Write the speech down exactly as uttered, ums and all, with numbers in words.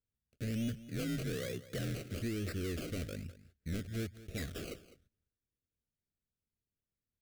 In one zero dash zero zero seven, Network Plus.